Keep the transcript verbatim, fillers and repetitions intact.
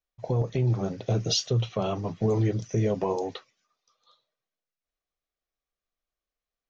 Rockwell, England at the stud farm of William Theobald.